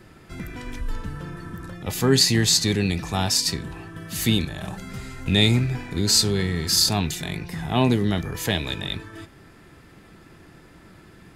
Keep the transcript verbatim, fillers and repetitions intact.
A first-year student in class two, female. Name, Usui something. I don't even remember her family name.